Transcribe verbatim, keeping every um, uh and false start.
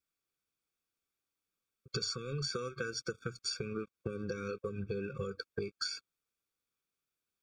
The song served as the fifth single from the album Little Earthquakes.